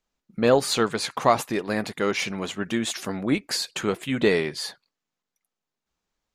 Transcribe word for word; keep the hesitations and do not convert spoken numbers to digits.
Mail service across the Atlantic Ocean was reduced from weeks to a few days.